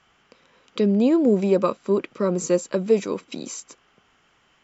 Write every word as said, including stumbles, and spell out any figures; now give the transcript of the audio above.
the new movie about food promises a visual feast